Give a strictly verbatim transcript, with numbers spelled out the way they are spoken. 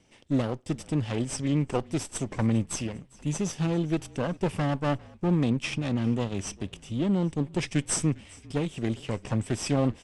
lautet, den Heilswillen Gottes zu kommunizieren. Dieses Heil wird dort erfahrbar, wo Menschen einander respektieren und unterstützen, gleich welcher Konfession